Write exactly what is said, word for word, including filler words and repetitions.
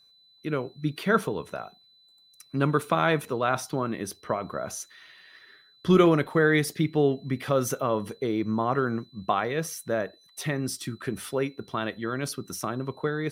you know, be careful of that. Number five, the last one, is progress. Pluto and Aquarius people, because of a modern bias that tends to conflate the planet Uranus with the sign of Aquarius,